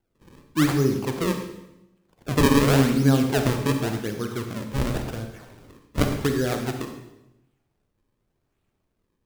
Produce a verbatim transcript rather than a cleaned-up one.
easily quickly. I think we're running emailing people every day, work with them, figure out